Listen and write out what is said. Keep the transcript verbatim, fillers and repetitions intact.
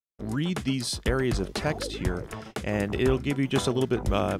read these areas of text here, and it'll give you just a little bit uh,